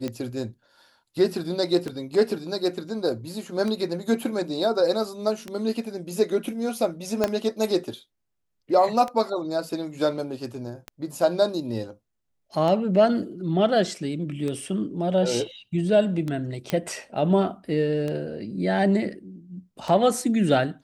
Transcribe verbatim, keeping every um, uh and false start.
Getirdin. Getirdin de getirdin. Getirdin de getirdin de bizi şu memleketine bir götürmedin ya da en azından şu memleketini bize götürmüyorsan bizi memleketine getir. Bir anlat bakalım ya senin güzel memleketini. Bir senden dinleyelim. Abi ben Maraşlıyım biliyorsun. Maraş Evet. güzel bir memleket ama e, yani havası güzel.